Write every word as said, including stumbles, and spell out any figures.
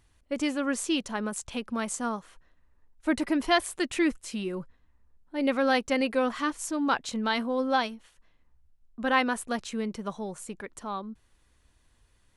It is a receipt I must take myself. For to confess the truth to you, I never liked any girl half so much in my whole life. But I must let you into the whole secret, Tom.